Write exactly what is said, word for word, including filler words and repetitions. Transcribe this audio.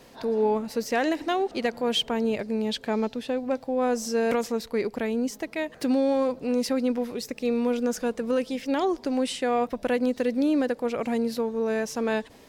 ту соціальних наук, і також пані Агнєшка Матуша-Бакула з Вроцлавської україністики. Тому сьогодні був ось такий, можна сказати, великий фінал, тому що попередні три дні ми також організовували саме